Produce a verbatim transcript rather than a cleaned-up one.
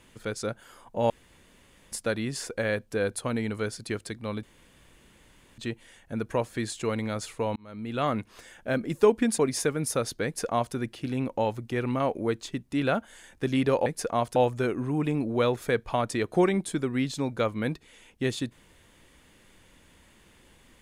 professor of studies at uh, Tshwane University of Technology, and the prof is joining us from uh, Milan. Um, Ethiopians forty-seven suspects after the killing of Girma Wechitila, the leader of, after of the ruling Welfare Party. According to the regional government, Yeshitila